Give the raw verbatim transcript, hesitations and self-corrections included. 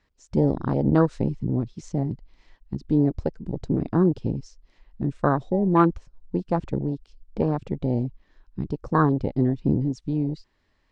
Still, I had no faith in what he said as being applicable to my own case, and for a whole month, week after week, day after day, I declined to entertain his views.